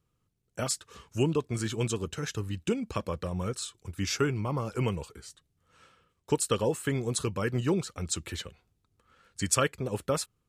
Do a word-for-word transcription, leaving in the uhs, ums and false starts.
Erst wunderten sich unsere Töchter, wie dünn Papa damals und wie schön Mama immer noch ist. Kurz darauf fingen unsere beiden Jungs an zu kichern. Sie zeigten auf das,